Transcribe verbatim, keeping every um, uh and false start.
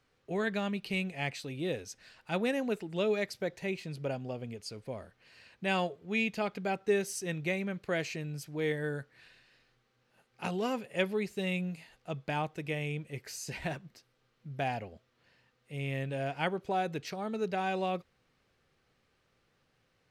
Origami King actually is. I went in with low expectations, but I'm loving it so far. Now, we talked about this in Game Impressions, where I love everything about the game except battle. And uh, I replied, the charm of the dialogue